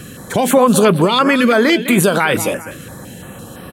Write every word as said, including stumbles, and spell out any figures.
Ich hoffe, unsere Brahmin überlebt diese Reise.